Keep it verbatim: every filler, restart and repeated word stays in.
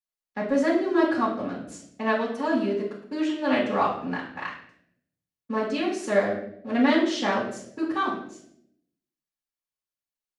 I present you my compliments, and I will tell you the conclusion that I draw from that fact. My dear sir, when a man shouts, who comes?